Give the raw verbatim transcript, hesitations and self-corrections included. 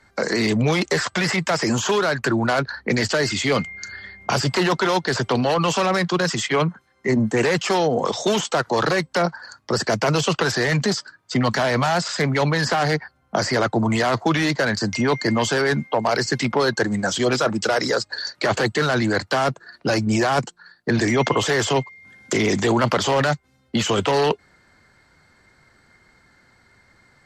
eh, muy explícita censura del tribunal en esta decisión. Así que yo creo que se tomó no solamente una decisión en derecho, justa, correcta, rescatando estos precedentes, sino que además se envió un mensaje hacia la comunidad jurídica en el sentido que no se deben tomar este tipo de determinaciones arbitrarias que afecten la libertad, la dignidad, el debido proceso eh, de una persona y sobre todo